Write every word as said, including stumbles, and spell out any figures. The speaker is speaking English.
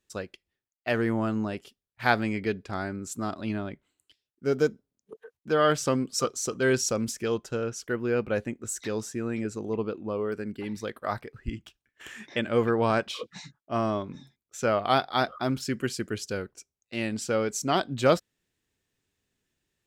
it's like everyone like having a good time. It's not, you know, like the the there are some so, so there is some skill to Skriblia, but I think the skill ceiling is a little bit lower than games like Rocket League and Overwatch. Um, so I, I I'm super super stoked, and so it's not just